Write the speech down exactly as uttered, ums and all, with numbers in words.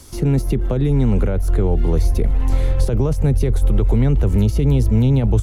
по Ленинградской области. Согласно тексту документа, внесение изменений об